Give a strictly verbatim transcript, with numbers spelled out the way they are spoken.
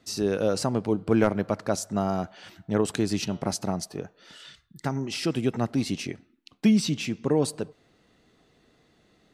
самый популярный подкаст на русскоязычном пространстве. Там счет идет на тысячи. Тысячи просто